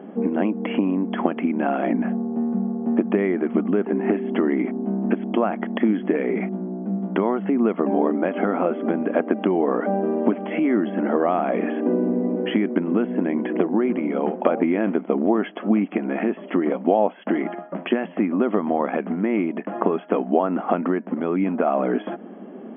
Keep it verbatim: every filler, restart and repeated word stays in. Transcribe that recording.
nineteen twenty-nine. The day that would live in history as Black Tuesday. Dorothy Livermore met her husband at the door with tears in her eyes. She had been listening to the radio by the end of the worst week in the history of Wall Street. Jesse Livermore had made close to one hundred million dollars.